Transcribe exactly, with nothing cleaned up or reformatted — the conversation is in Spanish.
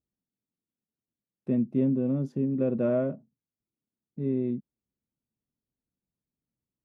Te entiendo, ¿no? Sí, la verdad, eh,